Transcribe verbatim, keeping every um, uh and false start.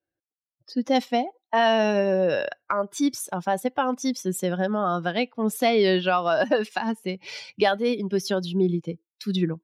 Tout à fait. Heu, un tips, enfin c'est pas un tips, c'est vraiment un vrai conseil, heu, genre, heu, enfin c'est garder une posture d'humilité tout du long.